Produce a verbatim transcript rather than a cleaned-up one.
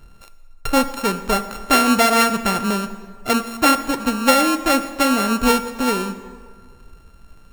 Poor kid Brock found that out about me and stopped at the very first thing on page three.